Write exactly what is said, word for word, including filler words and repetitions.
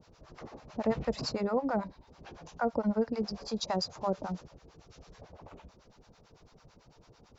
Рэпер Серега. Как он выглядит сейчас? Фото.